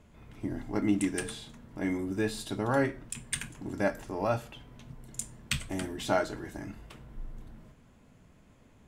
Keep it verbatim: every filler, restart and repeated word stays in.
Here, let me do this. Let me move this to the right, move that to the left, and resize everything.